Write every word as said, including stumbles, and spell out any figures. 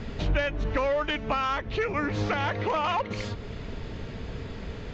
that's guarded by a killer Cyclops?